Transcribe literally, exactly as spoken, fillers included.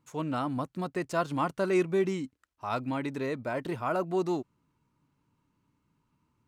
ಫೋನ್ನ ಮತ್ಮತ್ತೆ ಚಾರ್ಜ್ ಮಾಡ್ತಲೇ ಇರ್ಬೇಡಿ, ಹಾಗ್ಮಾಡಿದ್ರೆ ಬ್ಯಾಟರಿ ಹಾಳಾಗ್ಬೋದು.